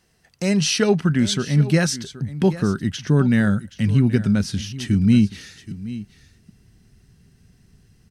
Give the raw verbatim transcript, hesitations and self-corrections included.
and show producer and, show and guest producer and booker guest extraordinaire, booker extraordinaire, and he will get the message to me. To me.